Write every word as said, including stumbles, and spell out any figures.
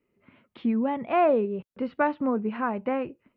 Q and A. Det spørgsmål, vi har i dag,